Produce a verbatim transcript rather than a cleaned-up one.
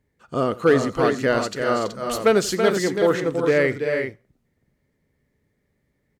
Uh, crazy, uh, crazy podcast. podcast. Uh, uh, spent a significant, spent a significant portion, portion of the day, of the day